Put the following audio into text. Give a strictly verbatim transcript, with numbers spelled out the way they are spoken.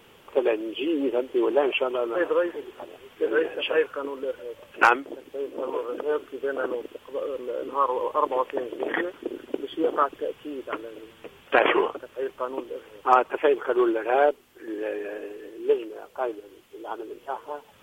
تلنجي فهمتي ولا ان شاء الله لا يتغير تغير قانون الارهاب. نعم قانون الارهاب في بين نهار أربعة وعشرين جويلية باش يقع التاكيد على تاع شو تفعيل قانون الارهاب. اه تفعيل قانون الارهاب اللجنه قائمه بالعمل بتاعها